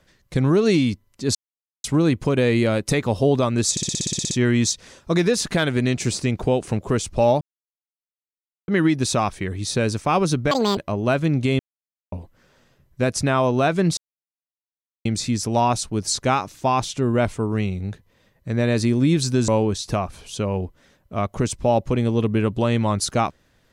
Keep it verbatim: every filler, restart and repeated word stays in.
can really just really put a uh, take a hold on this series. Okay, this is kind of an interesting quote from Chris Paul. Let me read this off here. He says, if I was a betting man, eleven games, that's now eleven games he's lost with Scott Foster refereeing, and then as he leaves the zone is tough. So uh, Chris Paul putting a little bit of blame on Scott.